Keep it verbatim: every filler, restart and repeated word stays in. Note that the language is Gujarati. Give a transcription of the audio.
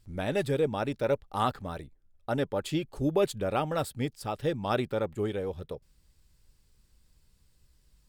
મેનેજરે મારી તરફ આંખ મારી અને પછી ખૂબ જ ડરામણા સ્મિત સાથે મારી તરફ જોઈ રહ્યો હતો.